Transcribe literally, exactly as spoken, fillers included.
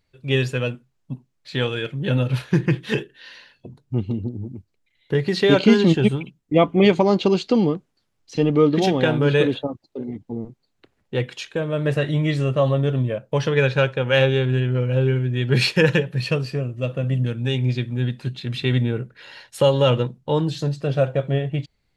gelirse ben şey oluyorum, yanarım. Peki şey Peki hakkında ne hiç müzik düşünüyorsun? yapmaya falan çalıştın mı? Seni böldüm ama Küçükken yani hiç böyle böyle şarkı söylemek falan. ya küçükken ben mesela İngilizce zaten anlamıyorum ya. Hoşuma giden şarkı diye böyle şeyler yapmaya çalışıyorum. Zaten bilmiyorum ne İngilizce ne bir Türkçe bir şey bilmiyorum. Sallardım. Onun dışında cidden şarkı yapmayı hiç